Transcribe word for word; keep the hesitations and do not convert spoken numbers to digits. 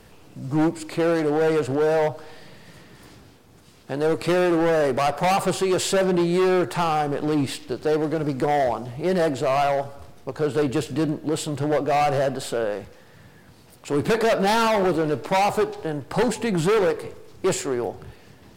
groups carried away as well. And they were carried away by prophecy, a seventy-year time at least, that they were going to be gone in exile because they just didn't listen to what God had to say. So we pick up now with a prophet in post-exilic Israel.